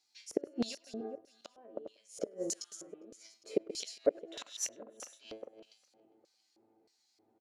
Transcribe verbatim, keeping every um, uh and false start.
So your body is designed to get rid of toxins.